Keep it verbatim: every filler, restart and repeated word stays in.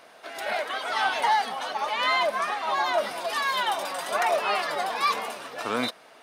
그런